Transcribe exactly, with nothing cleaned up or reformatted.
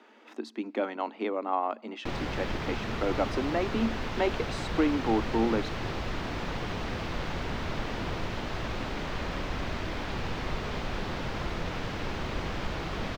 that's been going on here on our initial teacher education programs, and maybe make it a springboard for all those